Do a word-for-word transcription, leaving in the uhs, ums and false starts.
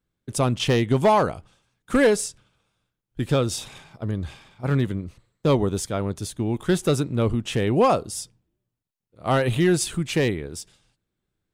It's on Che Guevara. Chris, because, I mean, I don't even know where this guy went to school. Chris doesn't know who Che was. All right, here's who Che is.